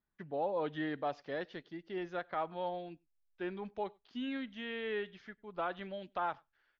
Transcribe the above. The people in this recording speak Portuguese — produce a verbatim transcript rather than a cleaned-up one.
futebol ou de basquete aqui que eles acabam tendo um pouquinho de dificuldade em montar.